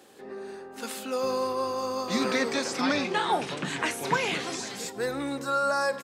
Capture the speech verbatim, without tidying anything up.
The floor. You did this to me? No, I swear. Spend the light.